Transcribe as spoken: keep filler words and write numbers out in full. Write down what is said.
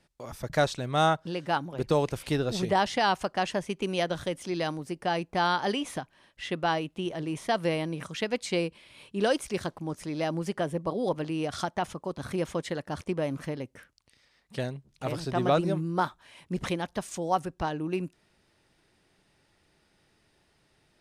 הפקה שלמה. לגמרי. בתור תפקיד ראשי. עובדה שההפקה שעשיתי מיד אחרי צלילי המוזיקה הייתה אליסה, שבה הייתי אליסה, ואני חושבת שהיא לא הצליחה כמו צלילי המוזיקה, זה ברור, אבל היא אחת ההפקות הכי יפות שלקחתי בהן חלק. כן, כן אבל שדיברת גם... הייתה מדהימה, מבחינת תפאורה ופעלולים